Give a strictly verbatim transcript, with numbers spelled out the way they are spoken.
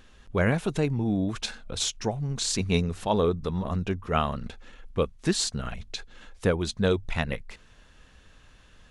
Wherever they moved, a strong singing followed them underground, but this night there was no panic.